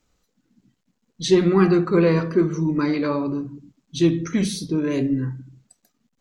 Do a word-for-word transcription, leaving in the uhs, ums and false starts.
J'ai moins de colère que vous, mylord, j'ai plus de haine.